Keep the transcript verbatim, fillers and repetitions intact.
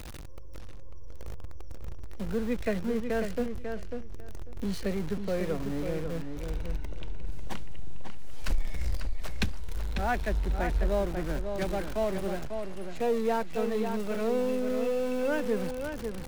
Gurbi kaçmıyor kası, bir seri dubayı romne. Hakat ki paysa var burada, yabar kar burada. Şey yaptığını yıldırır, değil mi?